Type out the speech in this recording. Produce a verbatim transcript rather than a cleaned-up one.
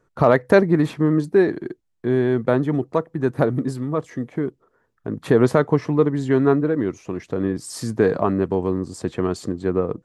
Karakter gelişimimizde e, bence mutlak bir determinizm var. Çünkü hani çevresel koşulları biz yönlendiremiyoruz sonuçta. Hani siz de anne babanızı seçemezsiniz ya da